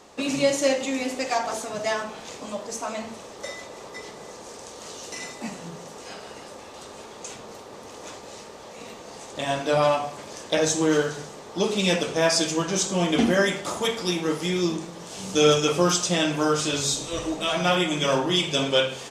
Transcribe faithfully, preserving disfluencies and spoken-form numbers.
Biblie, Sergiu este gata să vă dea un nou testament. And uh, as we're looking at the passage, we're just going to very quickly review the, the first ten verses. I'm not even going to read them, but